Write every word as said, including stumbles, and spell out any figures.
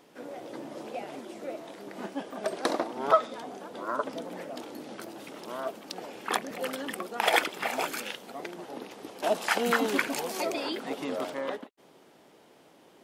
That's it. I came prepared.